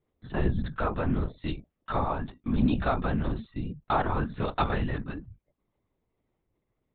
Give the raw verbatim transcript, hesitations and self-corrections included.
says cabanossi called mini cabanossi are also available.